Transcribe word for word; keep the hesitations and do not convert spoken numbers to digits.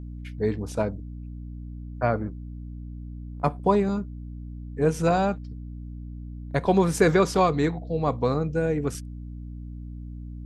mesmo, sabe? Sabe? Apoiando. Exato. É como você vê o seu amigo com uma banda e você